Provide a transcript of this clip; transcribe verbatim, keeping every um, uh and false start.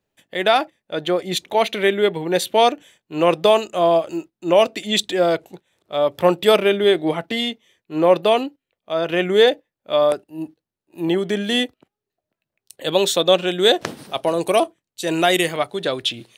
एटा जो east coast railway Bhubaneswar, northern north east frontier railway Guwahati, northern railway new Delhi एवं southern railway आपणकर चेन्नई रे हेबाकू जाउची।